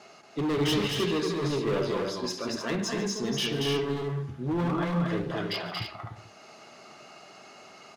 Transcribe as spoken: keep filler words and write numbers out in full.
In der Geschichte des Universums ist ein einziges Menschenleben nur ein Wimpernschlag.